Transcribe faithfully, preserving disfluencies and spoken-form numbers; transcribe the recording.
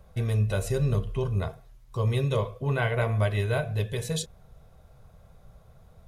Alimentación nocturna, comiendo una gran variedad de peces.